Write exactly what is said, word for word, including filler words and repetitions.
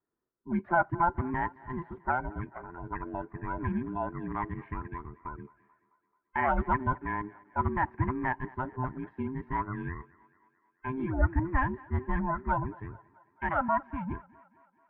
We talked about the Mets and society. I don't know what it was today. Maybe love and imagination and everybody. And I was like, look, man, so the Mets been a Mets just like what we've seen this every year. And you were convinced that they weren't going to. And I'm not seeing it.